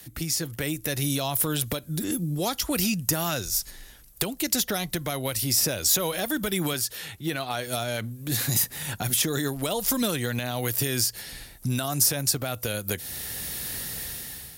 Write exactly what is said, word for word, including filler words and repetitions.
piece of bait that he offers, but watch what he does. Don't get distracted by what he says. So everybody was, you know, I, I, I'm sure you're well familiar now with his nonsense about the, the